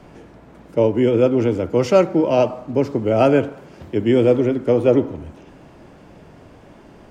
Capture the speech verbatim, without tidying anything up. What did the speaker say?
kao bio zadužen za košarku, a Boško Beaver je bio zadužen kao za rukomet.